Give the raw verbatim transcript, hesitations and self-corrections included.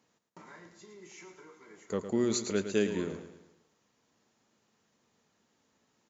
какую стратегию